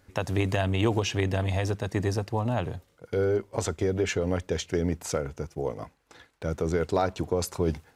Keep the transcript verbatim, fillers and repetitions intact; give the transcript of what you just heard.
Tehát védelmi, jogos védelmi helyzetet idézett volna elő? Az a kérdés, hogy a nagy testvér mit szeretett volna. Tehát azért látjuk azt, hogy